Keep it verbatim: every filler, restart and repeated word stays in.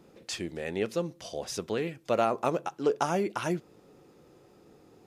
Too many of them, possibly. But I, I'm look, I, I